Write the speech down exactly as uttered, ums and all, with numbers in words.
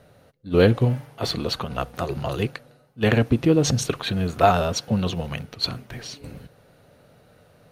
Luego, a solas con Abd al-Malik, le repitió las instrucciones dadas unos momentos antes.